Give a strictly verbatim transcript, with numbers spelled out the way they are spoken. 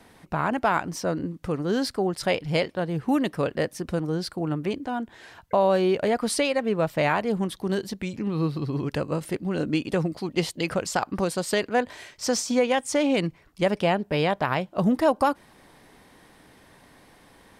barnebarn sådan på en rideskole, tre et halvt, og det er hundekoldt altid på en rideskole om vinteren. Og, og jeg kunne se, da vi var færdige, hun skulle ned til bilen, uh, der var fem hundrede meter, hun kunne næsten ikke holde sammen på sig selv, vel? Så siger jeg til hende, jeg vil gerne bære dig, og hun kan jo godt